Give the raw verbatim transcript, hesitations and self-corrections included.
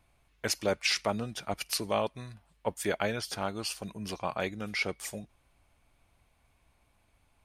Es bleibt spannend abzuwarten, ob wir eines Tages von unserer eigenen Schöpfung